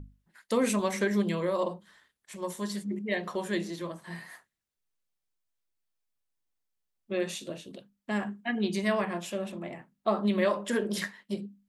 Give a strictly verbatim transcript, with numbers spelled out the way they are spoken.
都是什么水煮牛肉，什么夫妻肺片、口水鸡这种菜。对，是的，是的。那那你今天晚上吃了什么呀？哦，你没有，就是你你